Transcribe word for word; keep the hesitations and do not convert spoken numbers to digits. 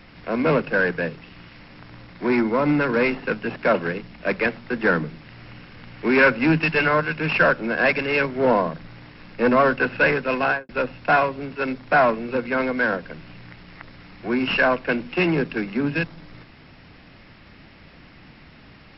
a military base. We won the race of discovery against the Germans. We have used it in order to shorten the agony of war, in order to save the lives of thousands and thousands of young Americans. We shall continue to use it